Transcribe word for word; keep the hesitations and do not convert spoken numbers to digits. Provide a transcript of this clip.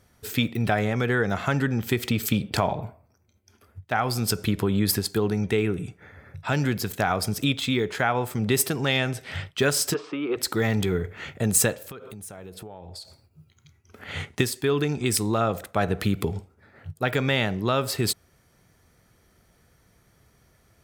feet in diameter and one hundred fifty feet tall. Thousands of people use this building daily. Hundreds of thousands each year travel from distant lands just to see its grandeur and set foot inside its walls. This building is loved by the people, like a man loves his